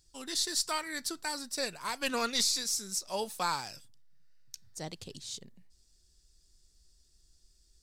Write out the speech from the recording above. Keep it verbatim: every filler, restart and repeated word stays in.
Oh, this shit started in two thousand ten. I've been on this shit since oh five. Dedication.